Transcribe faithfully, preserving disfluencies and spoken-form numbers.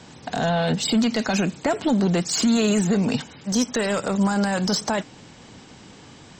що діти кажуть, тепло буде цієї зими. Діти в мене достатньо